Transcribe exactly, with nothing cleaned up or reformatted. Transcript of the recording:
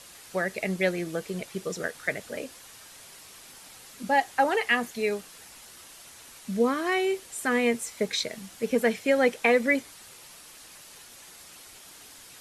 work and really looking at people's work critically. But I want to ask you, why science fiction? Because I feel like every